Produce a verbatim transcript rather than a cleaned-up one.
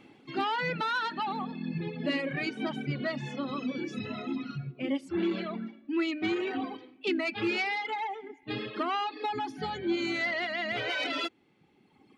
colmado de risas y besos. Eres mío, muy mío, y me quieres como lo soñé.